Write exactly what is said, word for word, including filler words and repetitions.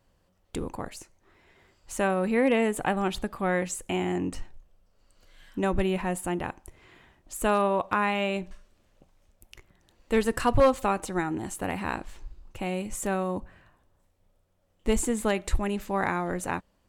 do a course. So here it is. I launched the course and nobody has signed up. So I, there's a couple of thoughts around this that I have. Okay. So this is like twenty-four hours after